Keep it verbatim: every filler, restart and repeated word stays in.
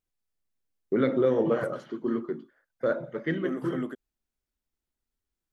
يقول لك لا والله اصل كله كده. ف- فكلمه كله كله كله كده.